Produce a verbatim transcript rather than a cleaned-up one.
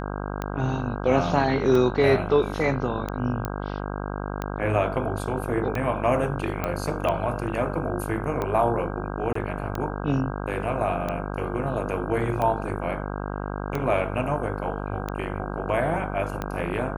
À, Ờ, Parasite, ừ ok, à, tôi cũng xem rồi. Ừ. hay là có một số phim, nếu mà nói đến chuyện là xúc động á, tôi nhớ có một phim rất là lâu rồi cũng của điện ảnh Hàn Quốc, Ừ. thì nó là tựa của nó là The Way Home thì phải, tức là nó nói về cậu một chuyện một cậu bé ở thành thị á,